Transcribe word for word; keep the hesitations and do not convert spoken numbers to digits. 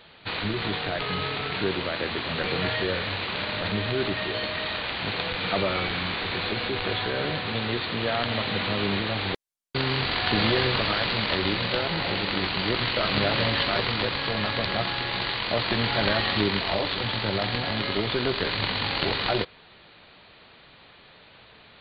Möglichkeiten für die Weiterentwicklung der Bundeswehr noch nicht nötig wäre. Aber es ist wichtig, dass wir in den nächsten Jahren noch mit Modernisierung zivilen Bereichen erleben werden. Also die geburtenstarken Jahrgänge scheiden jetzt so nach und nach aus dem Verwerksleben aus und hinterlassen eine große Lücke, wo alle